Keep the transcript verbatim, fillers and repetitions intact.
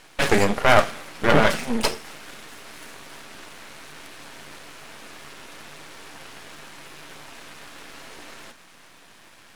Again, crap. Go back.